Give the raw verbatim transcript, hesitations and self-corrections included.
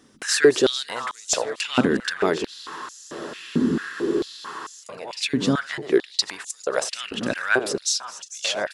Sir John and Rachel tottered to Marjorie. Sir John entered to be further astonished at her absence, to be sure.